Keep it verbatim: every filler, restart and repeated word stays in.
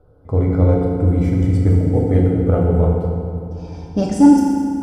kolika let tu výši příspěvku opět upravovat. Jak jsem